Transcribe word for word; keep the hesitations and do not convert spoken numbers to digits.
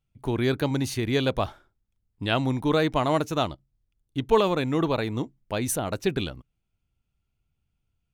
Courier company ശരിയല്ലപ്പാ. ഞാൻ മുൻകൂറായി പണമടച്ചതാണ്, ഇപ്പോൾ അവർ എന്നോട് പറയുന്നു പൈസ അടച്ചിട്ടില്ലെന്ന്!